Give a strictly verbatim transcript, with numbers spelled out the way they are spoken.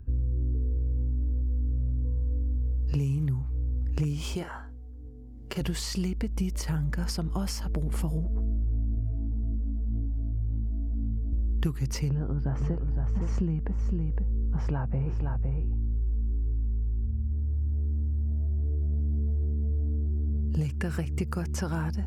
Lige nu, lige her, kan du slippe de tanker, som også har brug for ro. Du kan tillade dig selv at slippe, slippe og slappe af, slappe af. Læg dig rigtig godt til rette.